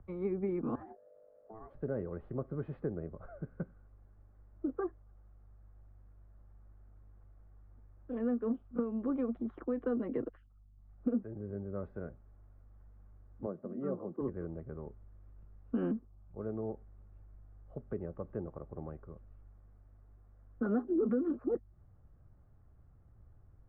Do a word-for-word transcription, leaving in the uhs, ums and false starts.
指もしてないよ、俺暇つぶししてんの今え、なんかボキボキ聞こえたんだけど全然全然鳴らしてない。まあ多分イヤホンつけてるんだけど、うん、俺のほっぺに当たってんのからこのマイクは。な、なんで